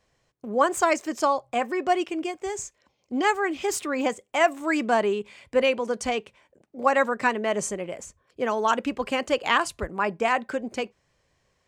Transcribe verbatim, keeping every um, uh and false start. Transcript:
one size fits all, everybody can get this. Never in history has everybody been able to take whatever kind of medicine it is. You know, a lot of people can't take aspirin. My dad couldn't take